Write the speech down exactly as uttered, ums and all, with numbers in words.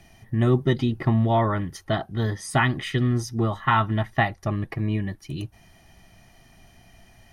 Nobody can warrant that the sanctions will have an effect on the community.